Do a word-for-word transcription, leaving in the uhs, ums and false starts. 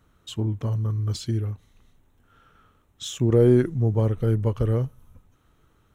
सुल्तानन नसीरा। सूरह मुबारक बकरा